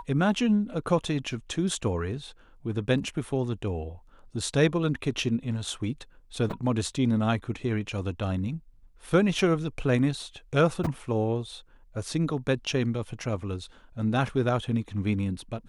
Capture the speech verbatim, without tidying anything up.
Imagine a cottage of two stories with a bench before the door, the stable and kitchen in a suite so that Modestine and I could hear each other dining, furniture of the plainest, earthen floors, a single bedchamber for travellers, and that without any convenience but